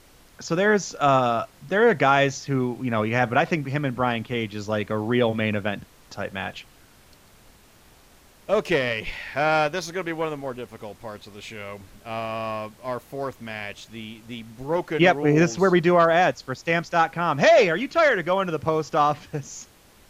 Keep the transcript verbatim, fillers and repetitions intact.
So there's uh there are guys who you know you have, but I think him and Brian Cage is like a real main event type match. Okay, uh, this is going to be one of the more difficult parts of the show. Uh, our fourth match, the the broken yep, rules. Yep, this is where we do our ads for Stamps dot com. Hey, are you tired of going to the post office?